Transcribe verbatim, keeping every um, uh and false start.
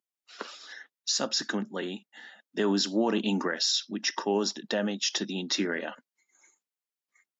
Subsequently, there was water ingress, which caused damage to the interior.